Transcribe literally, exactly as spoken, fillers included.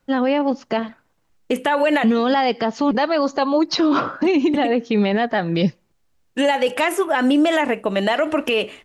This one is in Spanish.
La voy a buscar. Está buena. No, la de Kazuna me gusta mucho y la de Jimena también. La de Kazu a mí me la recomendaron porque